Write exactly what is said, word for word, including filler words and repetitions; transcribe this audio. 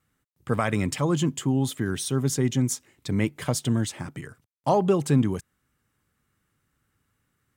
providing intelligent tools for your service agents to make customers happier. All built into a